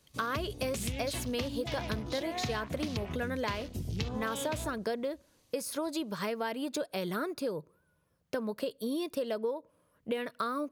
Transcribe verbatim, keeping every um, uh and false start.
I S S में हिकु अंतरिक्ष यात्री मोकिलण लाइ नासा सां गॾु इसरो जी भाईवारीअ जो ऐलानु थियो, त मूंखे इएं थिए लॻो ॼणु आउं